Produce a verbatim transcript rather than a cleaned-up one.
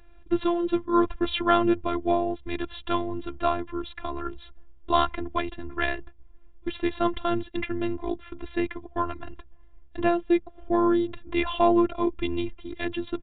The zones of earth were surrounded by walls made of stones of diverse colors, black and white and red, which they sometimes intermingled for the sake of ornament, and as they quarried, they hollowed out beneath the edges of